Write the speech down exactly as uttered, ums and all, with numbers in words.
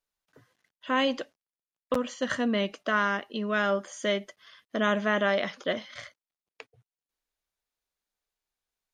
Rhaid wrthdychymyg da i weld sut yr arferai edrych.